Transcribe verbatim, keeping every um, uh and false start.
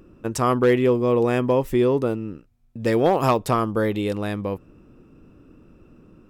and Tom Brady will go to Lambeau Field, and they won't help Tom Brady in Lambeau.